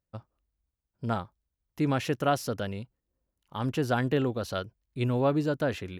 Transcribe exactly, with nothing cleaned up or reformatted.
ना, ती मातशे त्रास जाता न्ही. आमचे जाणटे लोक आसात, इनोव्हाबी जाता आशिल्ली.